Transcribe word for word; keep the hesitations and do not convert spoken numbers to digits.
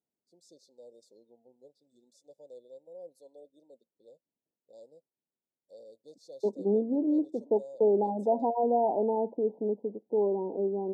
kimse için neredeyse uygun bulmuyorum. Çünkü yirmisinde falan evlenenler var. Biz onlara girmedik bile. Yani e, geç yaşta evlenenler çok şeylerde hala on altı yaşında çocuk doğuran evlenenler